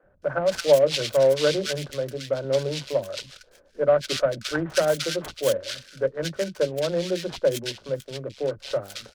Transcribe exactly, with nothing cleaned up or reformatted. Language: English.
The house was, as already intimated, by no means large. It occupied three sides of a square, the entrance and one end of the stables making the fourth side.